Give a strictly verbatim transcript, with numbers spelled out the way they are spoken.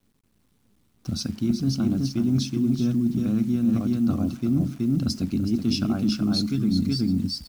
Das Ergebnis einer Zwillingsstudie in Belgien deutet darauf hin, dass der genetische Einfluss gering ist.